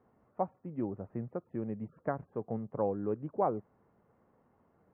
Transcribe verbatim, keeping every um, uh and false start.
fastidiosa sensazione di scarso controllo e di qualche